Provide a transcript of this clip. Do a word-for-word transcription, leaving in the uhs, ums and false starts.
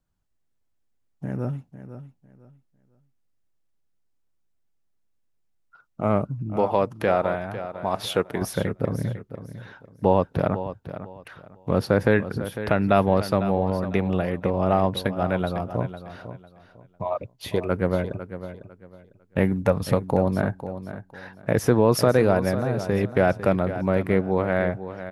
फायदा फायदा फायदा। हाँ, हाँ, बहुत प्यारा बहुत है। प्यारा है। मास्टरपीस है एकदम मास्टरपीस ही। है एकदम ही एकदम ही। बहुत प्यारा। बहुत प्यारा बहुत प्यारा। बस ऐसे बस ऐसे ठंडा मौसम ठंडा हो, मौसम डिम हो, लाइट हो, डिम आराम लाइट हो, से गाने आराम से लगा दो गाने लगा दो और अच्छे और लगे अच्छे बैठ लगे बैठ जाओ। एकदम एकदम सुकून है। सुकून है। ऐसे बहुत सारे ऐसे बहुत गाने हैं ना, सारे ऐसे गाने ही हैं ना, प्यार ऐसे का ही प्यार नगमा का है कि वो नगमा है, है कि वो है